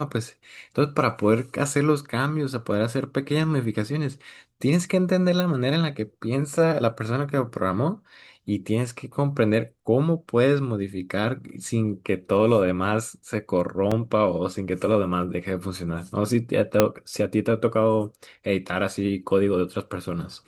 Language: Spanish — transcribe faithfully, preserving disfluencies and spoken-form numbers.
Ah, pues, entonces para poder hacer los cambios, a poder hacer pequeñas modificaciones, tienes que entender la manera en la que piensa la persona que lo programó y tienes que comprender cómo puedes modificar sin que todo lo demás se corrompa o sin que todo lo demás deje de funcionar. No sé si, te ha to- si a ti te ha tocado editar así código de otras personas.